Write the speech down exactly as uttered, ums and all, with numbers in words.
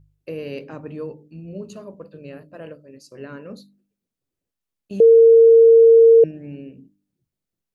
eh, abrió muchas oportunidades para los venezolanos y